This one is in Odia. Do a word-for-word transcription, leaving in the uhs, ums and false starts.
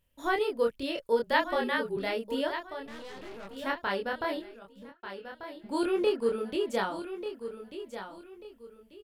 ମୁହଁରେ ଗୋଟିଏ ଓଦାକନା ଗୁଡ଼ାଇ ଦିଅ, ରକ୍ଷା ପାଇବା ପାଇଁ ଗୁରୁଣ୍ଡି ଗୁରୁଣ୍ଡି ଯାଅ।